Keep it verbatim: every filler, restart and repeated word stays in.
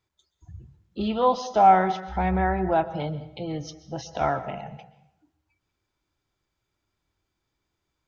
Evil Star's primary weapon is the Starband.